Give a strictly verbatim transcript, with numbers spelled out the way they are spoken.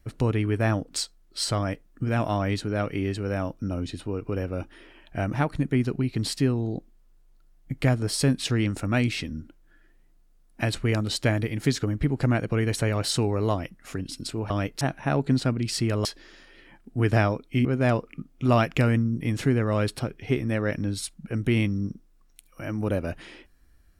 of body without sight, without eyes, without ears, without noses, whatever, um, how can it be that we can still gather sensory information as we understand it in physical? I mean, people come out of their body, they say, I saw a light, for instance, or light. How can somebody see a light without without light going in through their eyes, t- hitting their retinas and being, and whatever?